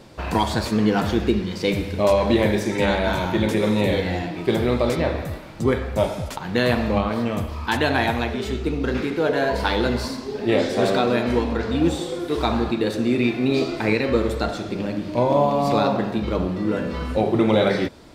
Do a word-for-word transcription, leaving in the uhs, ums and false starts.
proses menjelang syuting biasanya gitu. Oh, behind the scene-nya, nah, film-filmnya ya. Iya, gitu. Film-film tahun ini apa? Gue? Hah? Ada yang banyak. Ada nggak yang lagi syuting berhenti itu ada Silence. Yeah, terus kalau yang gue produce tuh Kamu Tidak Sendiri. Ini akhirnya baru start syuting lagi. Oh. Setelah berhenti berapa bulan. Oh, udah mulai lagi.